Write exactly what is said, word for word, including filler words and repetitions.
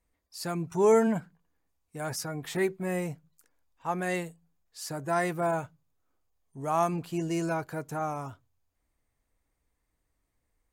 संपूर्ण या संक्षेप में हमें सदैव राम की लीला कथा